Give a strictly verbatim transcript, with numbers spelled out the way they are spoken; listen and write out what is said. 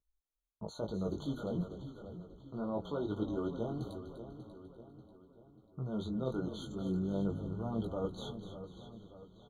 I'll set another keyframe, and then I'll play the video again. And there's another extreme then of around about